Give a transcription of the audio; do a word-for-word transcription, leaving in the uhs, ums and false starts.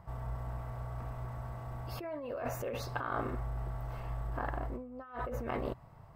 here in the U S there's um, uh, not as many